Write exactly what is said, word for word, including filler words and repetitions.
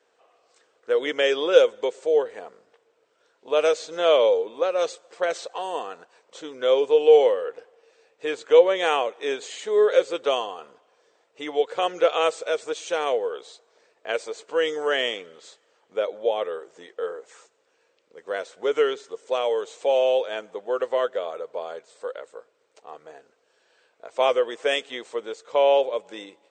that we may live before him. Let us know, let us press on to know the Lord. His going out is sure as the dawn. He will come to us as the showers, as the spring rains that water the earth. The grass withers, the flowers fall, and the word of our God abides forever. Amen. Uh, Father, we thank you for this call of the